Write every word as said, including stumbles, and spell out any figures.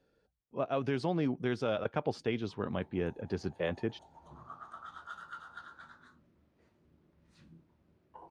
Well, there's only there's a, a couple stages where it might be a, a disadvantage.